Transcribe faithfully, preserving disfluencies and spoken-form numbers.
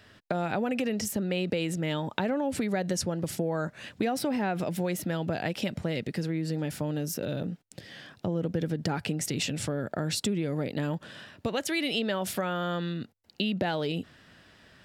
Uh, I want to get into some Maybay's mail. I don't know if we read this one before. We also have a voicemail, but I can't play it because we're using my phone as a, a little bit of a docking station for our studio right now. But let's read an email from eBelly.